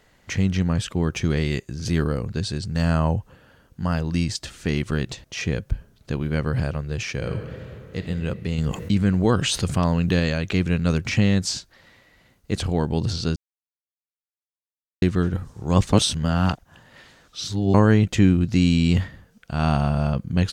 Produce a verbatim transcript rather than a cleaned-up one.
changing my score to a zero. This is now my least favorite chip that we've ever had on this show. It ended up being even worse the following day. I gave it another chance. It's horrible. This is a flavored rough smack. Sorry to the uh, Mexican